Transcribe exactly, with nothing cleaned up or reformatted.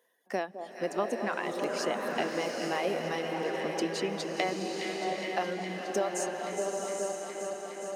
Met wat ik nou eigenlijk zeg en met mij en mijn manier van teachings. En um, dat